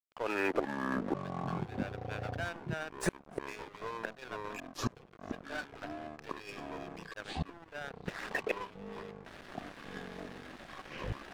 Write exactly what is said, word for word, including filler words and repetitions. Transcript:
con